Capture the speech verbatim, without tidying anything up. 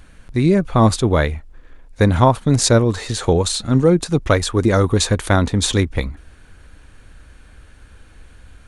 The year passed away. Then Halfman saddled his horse and rode to the place where the ogress had found him sleeping.